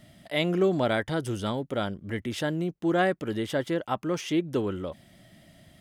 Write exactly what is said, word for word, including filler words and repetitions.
Anglo Maratha झुजां उपरांत ब्रिटीशांनी पुराय प्रदेशाचेर आपलो शेक दवरलो.